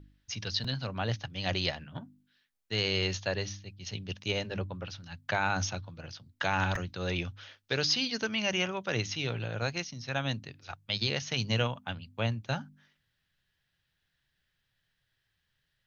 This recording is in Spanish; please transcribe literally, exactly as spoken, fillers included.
situaciones normales también haría, ¿no? De estar este, quizá invirtiéndolo, comprarse una casa, comprarse un carro y todo ello. Pero sí, yo también haría algo parecido. La verdad que sinceramente, o sea, me llega ese dinero a mi cuenta